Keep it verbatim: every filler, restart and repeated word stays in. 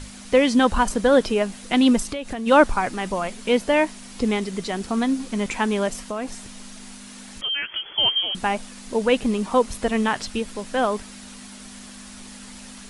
"There is no possibility of any mistake on your part, my boy, is there?" demanded the gentleman, in a tremulous voice. "By awakening hopes that are not to be fulfilled."